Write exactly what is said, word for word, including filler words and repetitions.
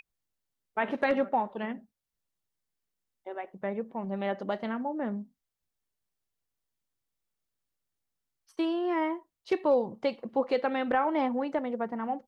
Vai que perde o ponto, né? É, vai que perde o ponto. É melhor tu bater na mão mesmo. Sim, é. Tipo, tem- porque também o Brownie é ruim também de bater na mão,